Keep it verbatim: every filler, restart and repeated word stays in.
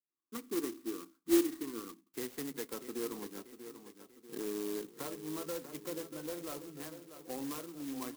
gerekiyor diye düşünüyorum. Kesinlikle katılıyorum hocam. Ee, tabii buna da dikkat etmeleri lazım. Hem onların uyuma